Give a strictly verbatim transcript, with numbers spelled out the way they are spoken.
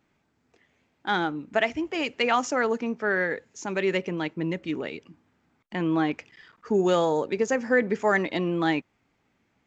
Um, but I think they, they also are looking for somebody they can like manipulate and like who will, because I've heard before in, in like